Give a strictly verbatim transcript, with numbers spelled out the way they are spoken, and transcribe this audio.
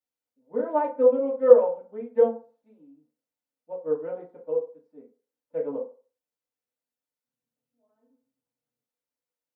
We're like the little girl when we don't see what we're really supposed to see. Take a look.